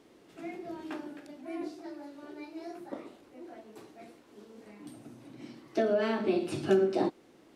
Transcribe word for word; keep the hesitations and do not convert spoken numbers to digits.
We're going over the bridge to live on the hillside. We're going to first green grass. The rabbits poked up.